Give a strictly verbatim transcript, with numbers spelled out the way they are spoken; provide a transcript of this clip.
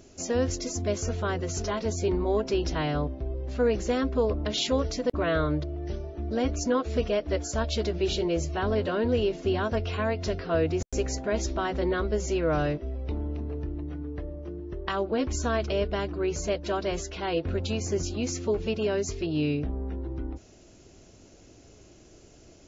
serves to specify the status in more detail. For example, a short to the ground. Let's not forget that such a division is valid only if the other character code is expressed by the number zero. Our website airbag reset dot S K produces useful videos for you.